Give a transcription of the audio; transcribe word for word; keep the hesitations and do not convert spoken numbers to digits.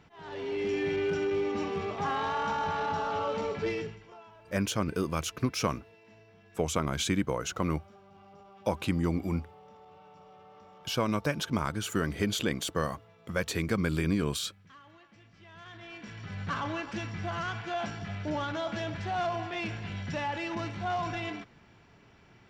Anton Edvards Knudsen, forsanger i City Boys, kom nu, og Kim Jong-un. Så når Dansk Markedsføring henslængt spørger, hvad tænker millennials?